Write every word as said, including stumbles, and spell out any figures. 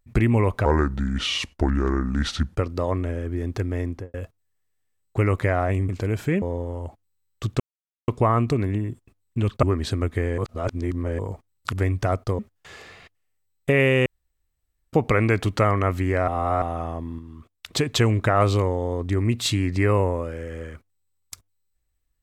primo locale di spogliarellisti per donne, evidentemente quello che ha in telefilm, tutto quanto negli ottantadue mi sembra che ho inventato, e poi prende tutta una via, c'è, c'è un caso di omicidio e